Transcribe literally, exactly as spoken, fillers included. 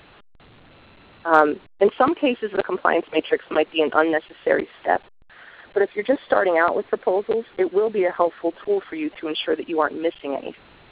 Um, in some cases, the compliance matrix might be an unnecessary step. But if you're just starting out with proposals, it will be a helpful tool for you to ensure that you aren't missing anything.